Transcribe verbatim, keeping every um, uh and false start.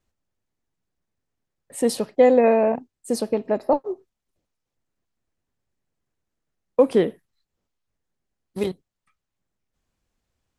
C'est sur quelle, euh, c'est sur quelle plateforme? Ok, oui.